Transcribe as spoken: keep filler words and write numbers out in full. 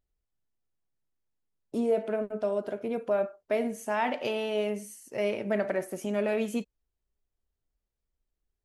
Y de pronto otro que yo pueda pensar es, eh, bueno, pero este sí no lo he visitado